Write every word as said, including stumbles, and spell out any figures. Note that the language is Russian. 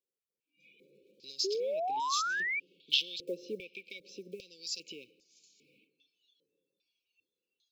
Настрой отличный. Джой, спасибо, ты как всегда на высоте.